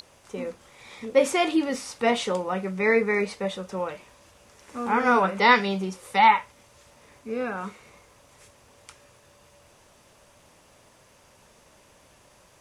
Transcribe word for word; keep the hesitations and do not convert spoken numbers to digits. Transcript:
too. They said he was special, like a very, very special toy. Oh, I don't really? know what that means. He's fat. Yeah.